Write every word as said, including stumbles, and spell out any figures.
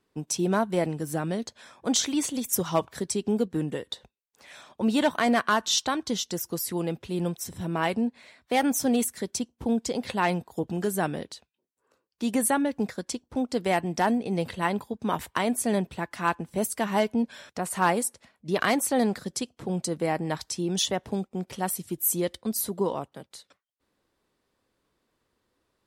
Thema werden gesammelt und schließlich zu Hauptkritiken gebündelt. Um jedoch eine Art Stammtischdiskussion im Plenum zu vermeiden, werden zunächst Kritikpunkte in Kleingruppen gesammelt. Die gesammelten Kritikpunkte werden dann in den Kleingruppen auf einzelnen Plakaten festgehalten, das heißt, die einzelnen Kritikpunkte werden nach Themenschwerpunkten klassifiziert und zugeordnet.